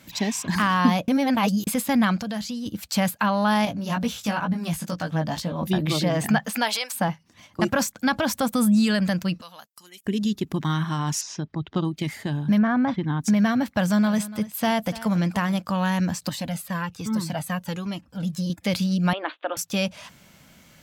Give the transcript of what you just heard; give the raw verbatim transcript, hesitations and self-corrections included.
včas. A mi vendají, jestli se nám to daří včas, ale já bych chtěla, aby mě se to takhle dařilo, výborně. Takže sna- snažím se. Naprosto, naprosto to sdílím, ten tvůj pohled. Kolik lidí ti pomáhá s podporou těch my máme, my máme v personalistice teď momentálně kolem sto šedesát, sto šedesát sedm hmm. lidí, kteří mají na starosti